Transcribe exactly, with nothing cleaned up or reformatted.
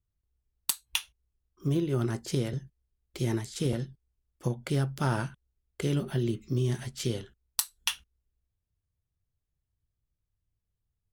Million acel tyen acel pok ki apar kelo alip mia acel.